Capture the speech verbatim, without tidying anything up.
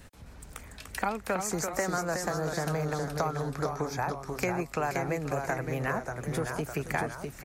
Cal que el sistema de sanejament autònom proposat quedi clarament determinat, justificat